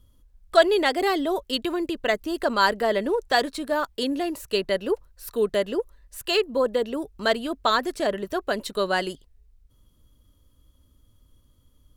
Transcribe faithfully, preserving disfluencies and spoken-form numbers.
కొన్ని నగరాల్లో ఇటువంటి ప్రత్యేక మార్గాలను తరచుగా ఇన్లైన్ స్కేటర్లు, స్కూటర్లు, స్కేట్ బోర్డర్లు మరియు పాదచారులతో పంచుకోవాలి.